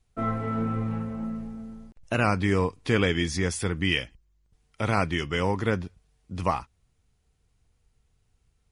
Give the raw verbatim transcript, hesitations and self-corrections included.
Radio Televizija Srbije, Radio Beograd dva.